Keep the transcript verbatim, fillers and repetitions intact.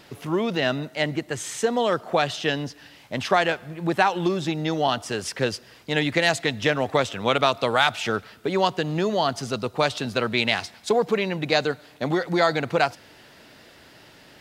through them and get the similar questions and try to, without losing nuances, because, you know, you can ask a general question, what about the rapture? But you want the nuances of the questions that are being asked. So we're putting them together, and we're, we are going to put out